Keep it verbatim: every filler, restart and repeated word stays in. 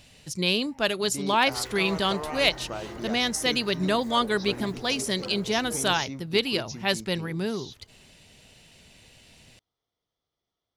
his name, but it was live streamed on Twitch. The man said he would no longer be complacent in genocide. The video has been removed.